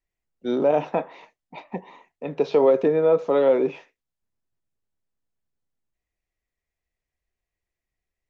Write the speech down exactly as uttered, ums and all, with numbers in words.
لا. انت شوقتني ان انا اتفرج عليه.